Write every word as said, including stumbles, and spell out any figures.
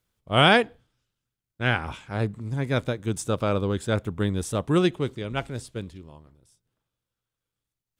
All right? Now, I, I got that good stuff out of the way because I have to bring this up really quickly. I'm not going to spend too long on this.